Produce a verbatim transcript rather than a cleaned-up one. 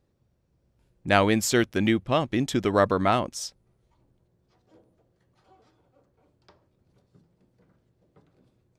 Now insert the new pump into the rubber mounts.